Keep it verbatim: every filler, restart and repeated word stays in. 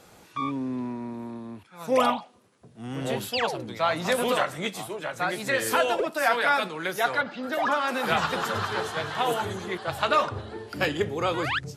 음... 수호형? 음. 수호가 삼 등이야. 자, 이제부터. 수호 잘생겼지, 수호 잘생겼지. 자, 이제 사 등부터 약간, 약간 놀랬어. 약간 빈정상하는. 야, 사 등. 야, 이게 뭐라고.